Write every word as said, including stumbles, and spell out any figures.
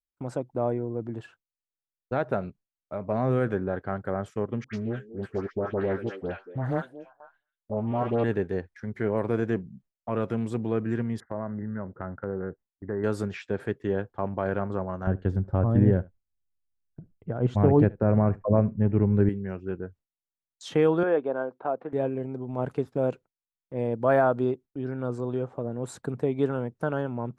Yapmasak daha iyi olabilir. Zaten bana da öyle dediler kanka. Ben sordum şimdi. Bizim çocuklar da gelecek ya. Aha. Onlar da öyle dedi. Çünkü orada dedi aradığımızı bulabilir miyiz falan bilmiyorum kanka dedi. Bir de yazın işte Fethiye. Tam bayram zamanı. Herkesin tatili Aynen. ya. Ya işte o Marketler mark falan ne durumda bilmiyoruz dedi. şey oluyor ya, genel tatil yerlerinde bu marketler e, bayağı bir ürün azalıyor falan. O sıkıntıya girmemekten aynen mantıklı